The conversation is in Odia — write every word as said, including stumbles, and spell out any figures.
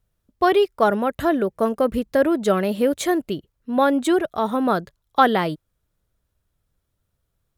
ଏପରି କର୍ମଠ ଲୋକଙ୍କ ଭିତରୁ ଜଣେ ହେଉଛନ୍ତି ମଞ୍ଜୁର ଅହମଦ ଅଲାଇ ।